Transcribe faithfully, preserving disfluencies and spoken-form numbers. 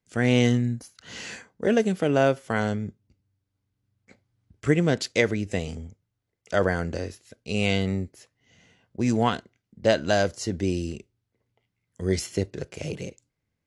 friends. We're looking for love from pretty much everything around us. And we want that love to be reciprocated.